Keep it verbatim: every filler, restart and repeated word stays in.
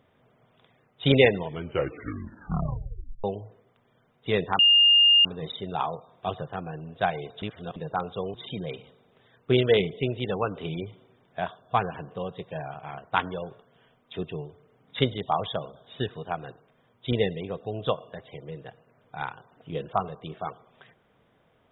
纪念我们在此纪念他们的辛劳，保守他们在疾苦的当中气馁，不因为经济的问题呃患了很多这个啊、呃、担忧，求主亲自保守赐福他们，纪念每一个工作在前面的啊、呃、远方的地方。